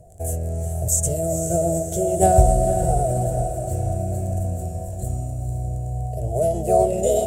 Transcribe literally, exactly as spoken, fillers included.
I'm still looking up, and when you're